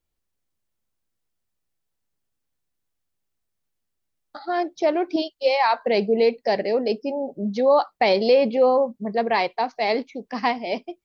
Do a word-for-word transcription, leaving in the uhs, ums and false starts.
हाँ चलो ठीक है, आप रेगुलेट कर रहे हो, लेकिन जो पहले जो मतलब रायता फैल चुका है